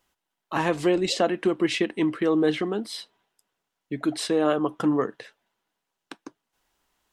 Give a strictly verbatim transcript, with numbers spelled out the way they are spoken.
I have really started to appreciate imperial measurements. You could say I am a convert.